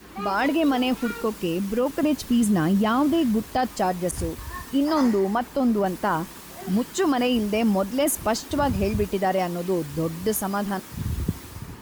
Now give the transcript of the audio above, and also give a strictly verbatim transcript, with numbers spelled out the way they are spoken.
ಬಾಡಿಗೆ ಮನೆ ಹುಡ್ಕೋಕ್ಕೆ ಬ್ರೋಕರೇಜ್ ಫೀಸ್ನ ಯಾವುದೇ ಗುಟ್ಟ ಚಾರ್ಜಸ್ಸು ಇನ್ನೊಂದು ಮತ್ತೊಂದು ಅಂತ ಮುಚ್ಚು ಮನೆ ಇಲ್ಲದೆ ಮೊದಲೇ ಸ್ಪಷ್ಟವಾಗಿ ಹೇಳಿಬಿಟ್ಟಿದ್ದಾರೆ ಅನ್ನೋದು ದೊಡ್ಡ ಸಮಾಧಾನ.